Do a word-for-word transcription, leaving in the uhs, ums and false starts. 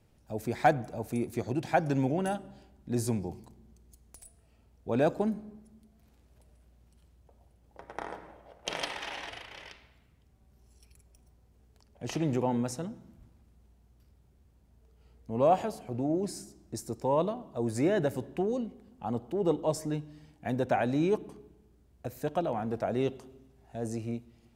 او في حد او في في حدود حد المرونه للزنبرك، ولكن عشرين جرام مثلا، نلاحظ حدوث استطالة أو زيادة في الطول عن الطول الأصلي عند تعليق الثقل أو عند تعليق هذه